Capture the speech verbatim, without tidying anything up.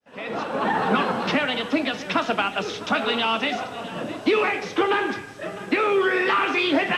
Kids, not caring a tinker's cuss about the struggling artist. You excrement! You lousy hypocrite!